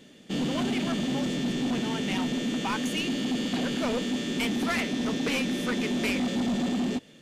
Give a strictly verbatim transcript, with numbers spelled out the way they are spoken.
Well, the one more promotions going on now, Foxy, her coat, and Fred, the big freaking bear.